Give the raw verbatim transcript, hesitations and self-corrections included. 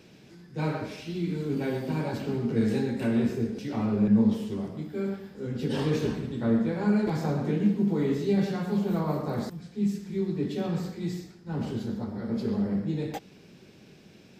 dar și înaintarea spre un prezent care este și al nostru. Adică, în ce privește critica literară, s-a întâlnit cu poezia și a fost la altar. Am scris, scriu, de ce am scris? N-am știut să fac altceva mai bine.